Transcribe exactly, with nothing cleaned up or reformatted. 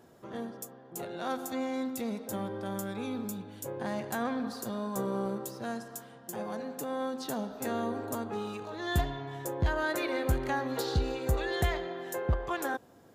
Your loving take totally me. I am so obsessed. I want to chop your kwabi. Ule, your body never can wish.